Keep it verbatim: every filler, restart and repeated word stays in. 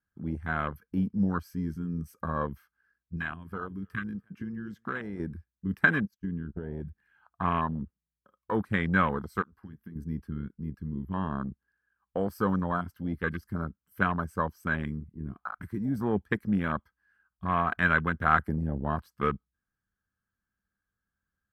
We have eight more seasons of now they're lieutenant junior's grade, lieutenant's junior grade. Um, okay, no, at a certain point things need to need to move on. Also, in the last week, I just kind of found myself saying, you know, I could use a little pick me up, uh, and I went back and you know watched the